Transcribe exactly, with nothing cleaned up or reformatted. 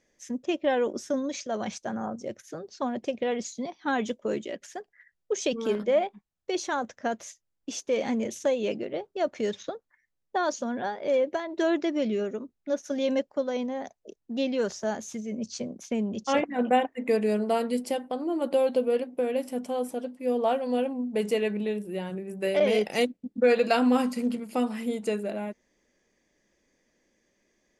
Şimdi tekrar o ısınmış lavaştan alacaksın. Sonra tekrar üstüne harcı koyacaksın. Bu şekilde beş altı kat işte hani sayıya göre yapıyorsun. Daha sonra e, ben dörde bölüyorum. Nasıl yemek kolayına geliyorsa sizin için, senin için. Aynen, ben de görüyorum. Daha önce hiç yapmadım ama dörde bölüp böyle çatala sarıp yiyorlar. Umarım becerebiliriz yani biz de yemeği. Evet. En böyle lahmacun gibi falan yiyeceğiz herhalde.